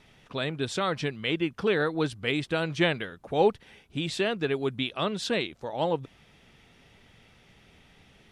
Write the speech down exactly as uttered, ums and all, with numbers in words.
Claimed the sergeant made it clear it was based on gender. Quote, he said that it would be unsafe for all of the